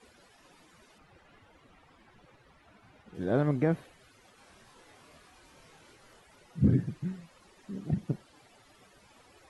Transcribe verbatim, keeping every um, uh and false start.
القلم الجاف.